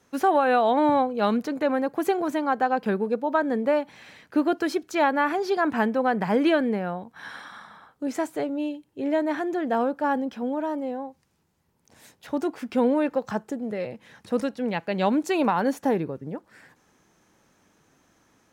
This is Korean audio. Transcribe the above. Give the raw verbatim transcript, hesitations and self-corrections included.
무서워요. 어, 염증 때문에 고생고생하다가 결국에 뽑았는데 그것도 쉽지 않아 한 시간 반 동안 난리였네요. 의사쌤이 일 년에 한둘 나올까 하는 경우라네요. 저도 그 경우일 것 같은데 저도 좀 약간 염증이 많은 스타일이거든요.